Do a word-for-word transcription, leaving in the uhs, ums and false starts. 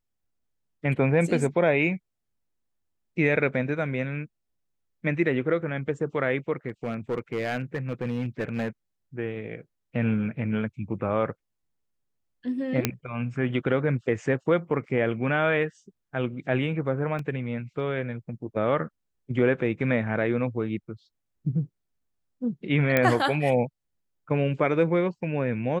Entonces Sí, empecé por ahí y de repente también, mentira, yo creo que no empecé por ahí porque, cuan- porque antes no tenía internet de, en, en el computador. ujú, Entonces yo creo que empecé fue porque alguna vez al- alguien que fue a hacer mantenimiento en el computador, yo le pedí que me dejara ahí unos jueguitos. Y me dejó como, como un par de juegos como de moto